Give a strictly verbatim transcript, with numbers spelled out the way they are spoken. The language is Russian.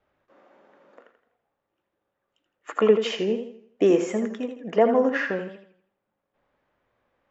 Включи песенки для малышей.